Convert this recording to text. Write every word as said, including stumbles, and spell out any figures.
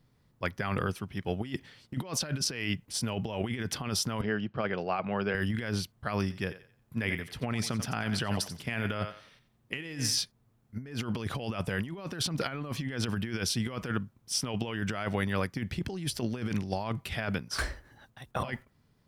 like down to earth for people. We you go outside to say snow blow. We get a ton of snow here. You probably get a lot more there. You guys probably get negative twenty sometimes. You're almost in Canada. It is miserably cold out there. And you go out there sometimes. I don't know if you guys ever do this. So you go out there to snow blow your driveway and you're like, dude, people used to live in log cabins. I know. Like